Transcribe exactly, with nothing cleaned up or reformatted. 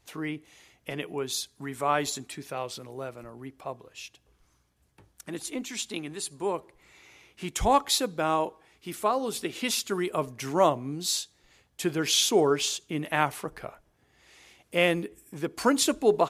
three, and it was revised in two thousand eleven or republished. And it's interesting, in this book, he talks about, he follows the history of drums to their source in Africa. And the principle